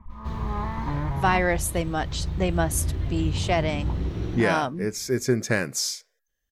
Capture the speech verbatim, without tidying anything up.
virus they much they must be shedding. Yeah, um, it's it's intense.